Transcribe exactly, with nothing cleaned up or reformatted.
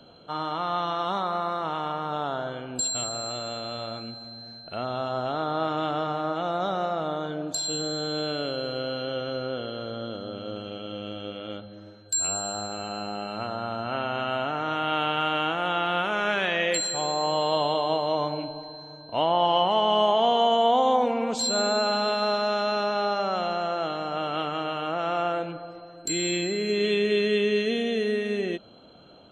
安诚安持爱从ông生于